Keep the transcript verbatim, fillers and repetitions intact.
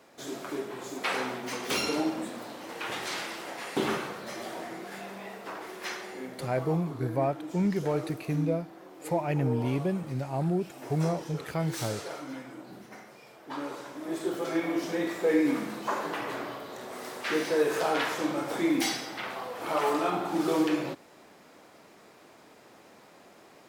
Treibung bewahrt ungewollte Kinder vor einem Leben in Armut, Hunger und Krankheit.